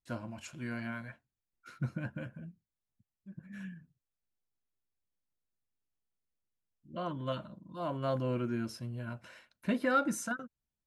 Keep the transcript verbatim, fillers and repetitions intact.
Canım açılıyor yani. Vallahi, vallahi doğru diyorsun ya. Peki abi sen